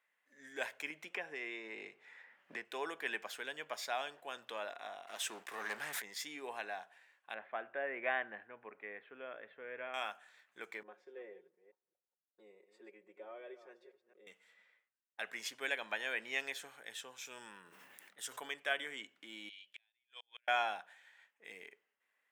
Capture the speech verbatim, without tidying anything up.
las críticas de, de todo lo que le pasó el año pasado en cuanto a, a, a sus problemas defensivos, a la, a la falta de ganas, ¿no? Porque eso, lo, eso era lo que más se le, eh, se le criticaba a Gary Sánchez. Eh, al principio de la campaña venían esos, esos, um, esos comentarios y, y Gary logra... Eh,